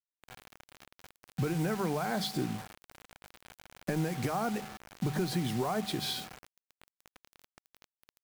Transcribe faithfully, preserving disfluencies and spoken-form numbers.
but it never lasted. And that God, because he's righteous,